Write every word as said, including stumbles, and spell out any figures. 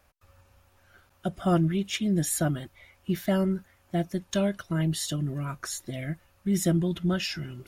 Upon reaching the summit he found that the dark limestone rocks there resembled mushrooms.